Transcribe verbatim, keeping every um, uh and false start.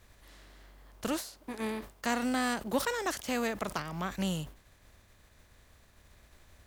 Terus Mm-mm. karena gue kan anak cewek pertama nih,